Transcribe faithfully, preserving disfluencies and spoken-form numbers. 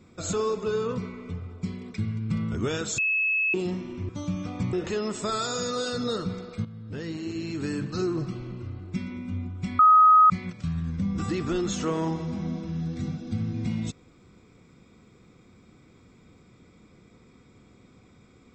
So blue, the grass can find the navy blue, deep and strong.